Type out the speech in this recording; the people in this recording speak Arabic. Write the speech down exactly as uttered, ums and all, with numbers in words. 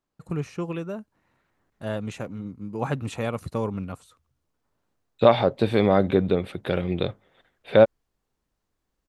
ياكل الشغل ده، آه، مش ه... م- واحد مش هيعرف يطور من نفسه. صح، اتفق معاك جدا في الكلام ده.